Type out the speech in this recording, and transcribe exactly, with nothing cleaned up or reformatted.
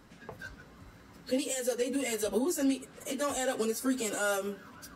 Cause he adds up. They do adds up. But who send me? It don't add up when it's freaking um